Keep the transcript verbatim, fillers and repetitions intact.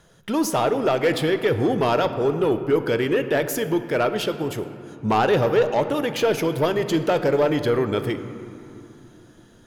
એટલું સારું લાગે છે કે હું મારા ફોનનો ઉપયોગ કરીને ટેક્સી બુક કરાવી શકું છું. મારે હવે ઓટો રિક્ષા શોધવાની ચિંતા કરવાની જરૂર નથી.